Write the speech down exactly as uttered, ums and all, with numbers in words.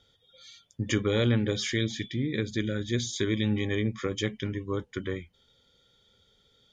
Jubail Industrial City is the largest civil engineering project in the world today.